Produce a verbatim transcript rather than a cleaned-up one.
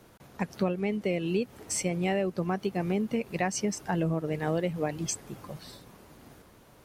Actualmente el L I D se añade automáticamente gracias a los ordenadores balísticos.